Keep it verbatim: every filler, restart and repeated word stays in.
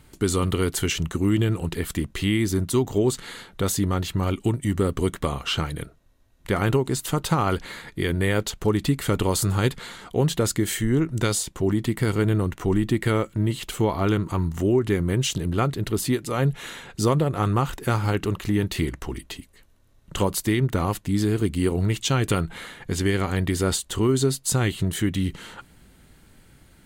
Insbesondere zwischen Grünen und F D P sind so groß, dass sie manchmal unüberbrückbar scheinen. Der Eindruck ist fatal, er nährt Politikverdrossenheit und das Gefühl, dass Politikerinnen und Politiker nicht vor allem am Wohl der Menschen im Land interessiert seien, sondern an Machterhalt und Klientelpolitik. Trotzdem darf diese Regierung nicht scheitern. Es wäre ein desaströses Zeichen für die